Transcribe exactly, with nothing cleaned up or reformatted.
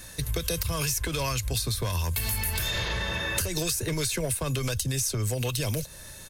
Et peut-être un risque d'orage pour ce soir. Très grosse émotion en fin de matinée ce vendredi à Mont.